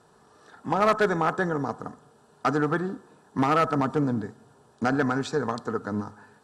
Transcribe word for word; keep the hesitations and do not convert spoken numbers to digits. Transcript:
മാറാത്തത് മാറ്റങ്ങൾ മാത്രം. അതിലുപരി മാറാത്ത മറ്റൊന്നുണ്ട്, നല്ല മനുഷ്യരെ വാർത്തെടുക്കുന്ന